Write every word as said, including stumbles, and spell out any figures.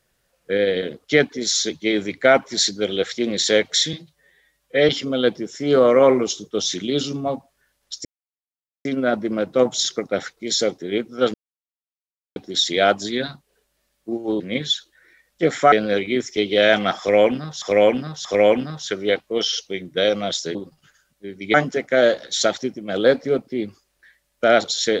ε, και, της, και ειδικά της Ιντερλευκίνης έξι, έχει μελετηθεί ο ρόλος του τοσιλίζουμab στην αντιμετώπιση της κροταφικής αρτηρίτιδας με τη σιάτζια που είναι και ενεργήθηκε για ένα χρόνο, χρόνο, χρόνο σε διακόσιους πενήντα ένα ασθενείς. Διάγεται σε αυτή τη μελέτη ότι τα, σε,